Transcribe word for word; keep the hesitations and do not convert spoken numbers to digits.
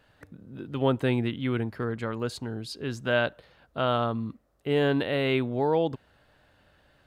the one thing that you would encourage our listeners is that um, in a world